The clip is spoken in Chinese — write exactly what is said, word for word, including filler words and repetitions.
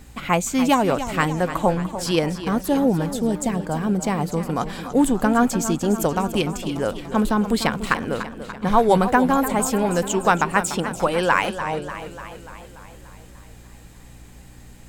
还是要有谈的空间。然后最后我们出了价格，他们家还说什么屋主刚刚其实已经走到电梯了，他们说他们不想谈了，然后我们刚刚才请我们的主管把他请回来。